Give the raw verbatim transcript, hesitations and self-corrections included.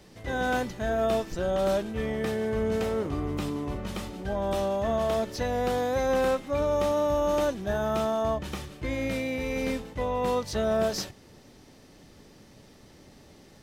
and health anew. Whatever now befalls us,